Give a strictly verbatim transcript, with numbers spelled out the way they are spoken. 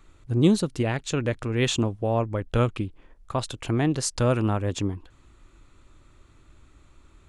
The news of the actual declaration of war by Turkey caused a tremendous stir in our regiment.